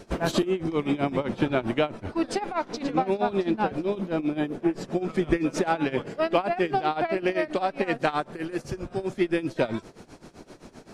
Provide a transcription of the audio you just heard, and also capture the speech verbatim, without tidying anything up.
Sigur, am vaccinat, gata. Cu ce vaccin v-ați vaccinat? Nu, nu, sunt confidențiale. Toate datele, toate datele sunt confidențiale.